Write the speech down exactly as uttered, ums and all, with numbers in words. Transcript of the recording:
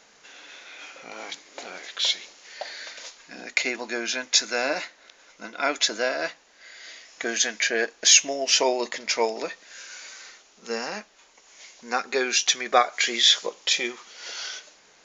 Right, actually, uh, the cable goes into there, then out of there goes into a small solar controller there, and that goes to my batteries. Got two